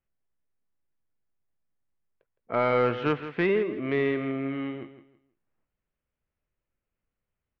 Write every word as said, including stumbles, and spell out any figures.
Euh, je fais, mais hum,